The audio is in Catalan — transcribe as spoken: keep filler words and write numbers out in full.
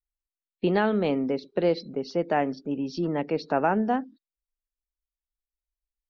Finalment, després de set anys dirigint aquesta banda,